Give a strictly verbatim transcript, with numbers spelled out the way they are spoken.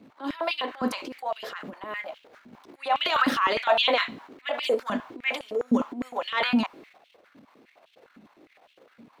ก็ถ้าไม่งั้นโปรเจกต์ที่กูเอาไปขายหัวหน้าเนี่ยกูยังไม่ได้เอาไปขายเลยตอนนี้เนี่ยมันไปถึงหัวไปถึงมือหัวมือหัวหน้าได้ไง